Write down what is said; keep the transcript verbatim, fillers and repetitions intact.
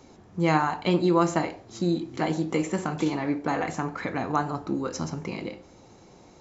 ya and it was like he like he texted something and I replied like some crap like one or two words or something like that